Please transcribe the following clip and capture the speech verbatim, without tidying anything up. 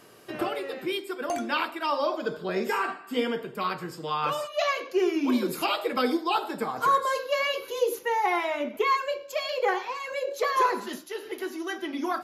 Don't eat the pizza, but don't knock it all over the place. God damn it, the Dodgers lost. Oh, Yankees! What are you talking about? You love the Dodgers. I'm a Yankees fan. Derek Jeter, Aaron Judge. Judge, just because you lived in New York